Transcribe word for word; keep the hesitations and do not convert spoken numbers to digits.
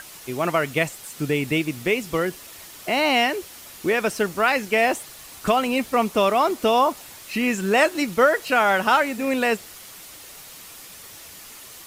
one of our guests today, David Basebird. And we have a surprise guest calling in from Toronto. She's Leslie Burchard. How are you doing, Les?